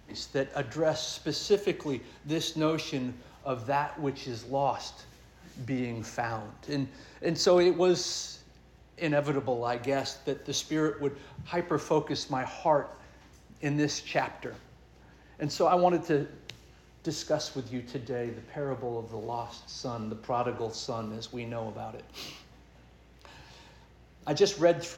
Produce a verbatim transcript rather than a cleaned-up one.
that address specifically this notion of that which is lost being found. And, and so it was inevitable, I guess, that the Spirit would hyper-focus my heart in this chapter. And so I wanted to discuss with you today the parable of the lost son, the prodigal son, as we know about it. I just read